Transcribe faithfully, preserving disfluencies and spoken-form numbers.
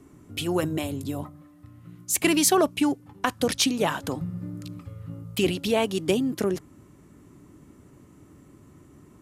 più è meglio. Scrivi solo più attorcigliato. Ti ripieghi dentro il